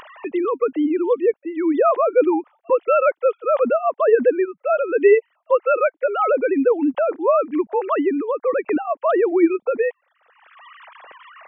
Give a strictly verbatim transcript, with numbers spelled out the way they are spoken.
Retinopathy ಇರುವ ವ್ಯಕ್ತಿಯು ಯಾವಾಗಲೂ ಹೊಸ ರಕ್ತಸ್ರಾವದ ಅಪಾಯದಲ್ಲಿರುತ್ತಾರಲ್ಲದೆ ಹೊಸ ರಕ್ತನಾಳಗಳಿಂದ ಉಂಟಾಗುವ ಗ್ಲುಕೋಮಾ ಎನ್ನುವ ತೊಡಕಿನ ಅಪಾಯವೂ ಇರುತ್ತದೆ.